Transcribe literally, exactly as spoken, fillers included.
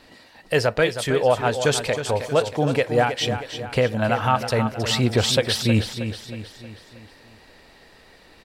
is about to or has just kicked off. Let's go and get the action, Kevin, and at half time we'll see if you're six three.